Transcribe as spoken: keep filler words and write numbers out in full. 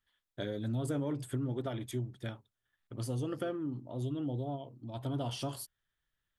آه، لان هو زي ما قلت فيلم موجود على اليوتيوب بتاع. بس اظن فاهم، اظن الموضوع معتمد على الشخص.